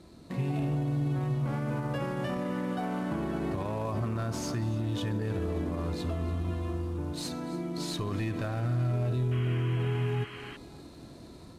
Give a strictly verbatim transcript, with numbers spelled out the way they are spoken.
Torna-se generosos, solidários.